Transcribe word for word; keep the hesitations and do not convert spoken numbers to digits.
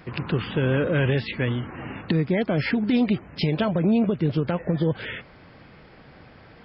都是呃这些原因。对该党手边的前瞻把人不定做大工作。